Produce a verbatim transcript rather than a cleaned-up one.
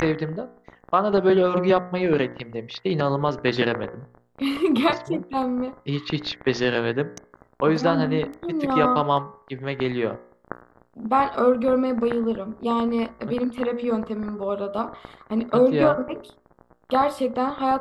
sevdiğimden. Bana da böyle örgü yapmayı öğreteyim demişti. İnanılmaz beceremedim. Kısmen. Gerçekten mi? Hiç hiç beceremedim. O yüzden Ben hani bir bilmiyorum tık ya. yapamam gibime geliyor. Ben örgü örmeye bayılırım. Yani benim terapi yöntemim bu arada. Hani Hadi örgü ya. örmek gerçekten hayat